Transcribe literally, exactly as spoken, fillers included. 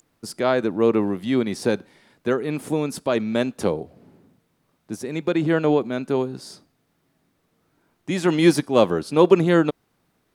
this guy that wrote a review, and he said, they're influenced by Mento. Does anybody here know what Mento is? These are music lovers. Nobody here knows